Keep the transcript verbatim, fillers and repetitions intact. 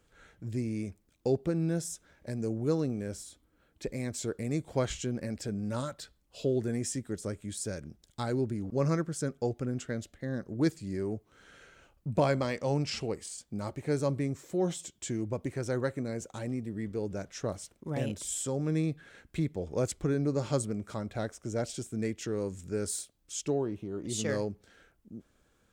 the openness and the willingness to answer any question and to not hold any secrets, like you said. I will be one hundred percent open and transparent with you by my own choice, not because I'm being forced to, but because I recognize I need to rebuild that trust. Right. And so many people, let's put it into the husband context, because that's just the nature of this story here, even sure. though